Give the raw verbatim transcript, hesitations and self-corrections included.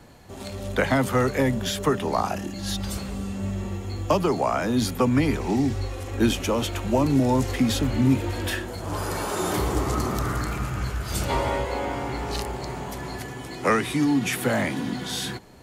to have her eggs fertilized. Otherwise, the male is just one more piece of meat. Her huge fangs